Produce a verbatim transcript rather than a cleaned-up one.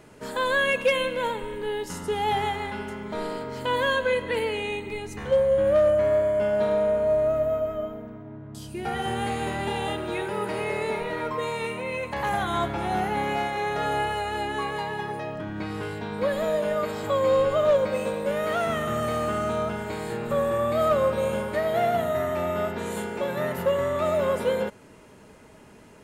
I can understand everything is blue. Can you hear me out there? Will you hold me now? Hold me now, my frozen